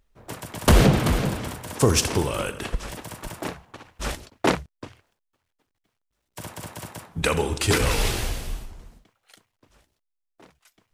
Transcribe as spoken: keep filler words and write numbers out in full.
First blood. Double kill.